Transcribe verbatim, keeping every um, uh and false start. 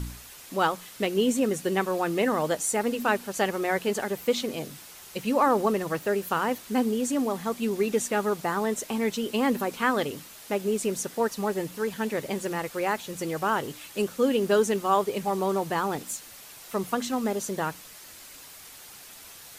Well, magnesium is the number one mineral that seventy-five percent of Americans are deficient in. If you are a woman over thirty-five, magnesium will help you rediscover balance, energy, and vitality. Magnesium supports more than three hundred enzymatic reactions in your body, including those involved in hormonal balance. From Functional Medicine Doc.